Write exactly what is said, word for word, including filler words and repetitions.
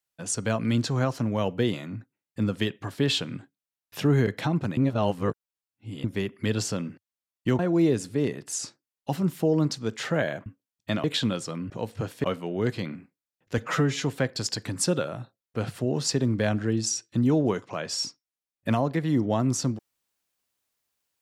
about mental health and well-being in the vet profession through her company Alva Vet Medicine. We as vets often fall into the trap and perfectionism of overworking. The crucial factors to consider before setting boundaries in your workplace. And I'll give you one simple